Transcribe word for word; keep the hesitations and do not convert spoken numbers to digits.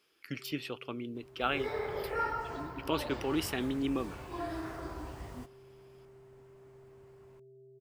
cultive sur trois mille mètres carrés. Je pense que pour lui, c'est un minimum.